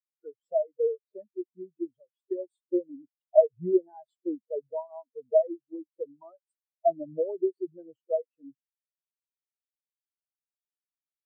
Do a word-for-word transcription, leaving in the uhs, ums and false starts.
say their centrifuges are still spinning as you and I speak. They've gone on for days, weeks, and months. And the more this administration